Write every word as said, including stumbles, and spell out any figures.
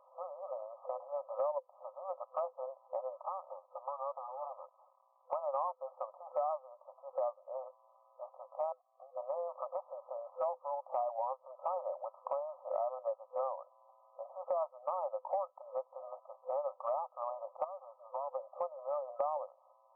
that he has developed severe depression and impatience, among other ailments. When in office from two thousand to two thousand eight, Mister Kemp made the name for distancing self-ruled Taiwan from China, which claims the island as its own. In two thousand nine, the court convicted Mister Chen of graft-related charges involving twenty million dollars.